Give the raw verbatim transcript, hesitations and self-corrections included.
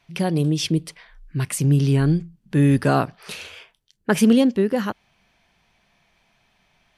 nämlich mit Maximilian Böger. Maximilian Böger hat